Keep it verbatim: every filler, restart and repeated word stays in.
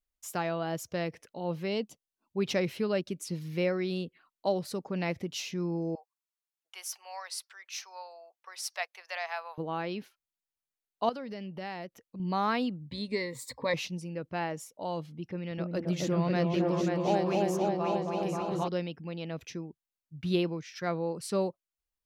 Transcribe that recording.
style aspect of it, which I feel like it's very also connected to this more spiritual perspective that I have of life. Other than that, my biggest questions in the past of becoming an, a digital nomad, they were always about, okay, how, how do I make money enough to be able to travel? So